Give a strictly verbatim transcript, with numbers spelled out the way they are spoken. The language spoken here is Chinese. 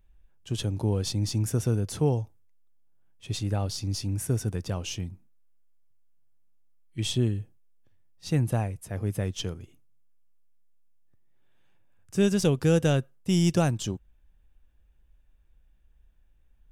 铸成过形形色色的错，学习到形形色色的教训，于是现在才会在这里。这是这首歌的第一段主